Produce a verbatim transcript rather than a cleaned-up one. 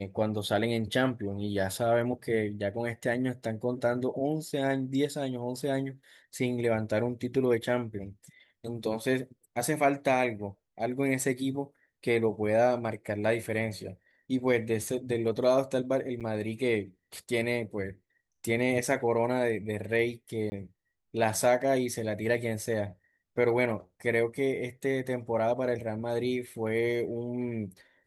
eh, cuando salen en Champions. Y ya sabemos que ya con este año están contando once años, diez años, once años sin levantar un título de Champions. Entonces, hace falta algo, algo en ese equipo que lo pueda marcar la diferencia. Y pues de ese- del otro lado está el, Bar- el Madrid que tiene, pues, tiene esa corona de, de rey que la saca y se la tira a quien sea. Pero bueno, creo que esta temporada para el Real Madrid fue un